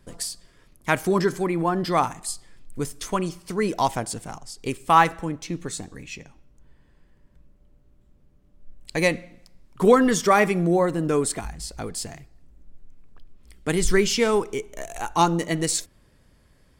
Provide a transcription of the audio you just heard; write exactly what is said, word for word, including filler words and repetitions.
had four hundred forty-one drives with twenty-three offensive fouls, a five point two percent ratio. Again, Gordon is driving more than those guys, I would say. But his ratio on and this